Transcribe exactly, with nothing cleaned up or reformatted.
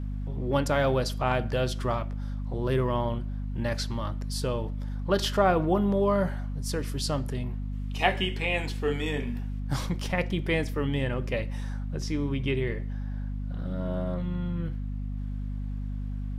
once i O S five does drop later on next month. So let's try one more. Let's search for something. Khaki pants for men. Khaki pants for men. Okay, let's see what we get here. Um,